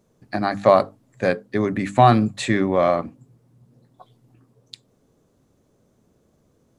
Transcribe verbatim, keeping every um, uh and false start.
and I thought that it would be fun to uh,